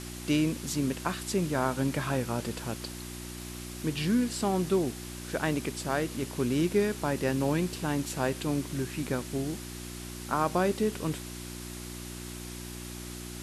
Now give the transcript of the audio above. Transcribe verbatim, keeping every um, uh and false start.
den sie mit achtzehn Jahren geheiratet hat. Mit Jules Sandeau, für einige Zeit ihr Kollege bei der neuen Kleinzeitung Le Figaro, arbeitet und